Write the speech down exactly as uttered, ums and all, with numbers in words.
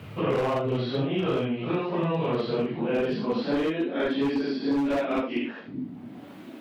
Probando el sonido del micrófono con los auriculares Bose H S sesenta A P I C.